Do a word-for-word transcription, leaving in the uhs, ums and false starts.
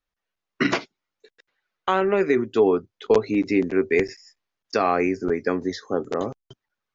Anodd yw dod o hyd i unrhyw beth da i ddweud am fis Chwefror.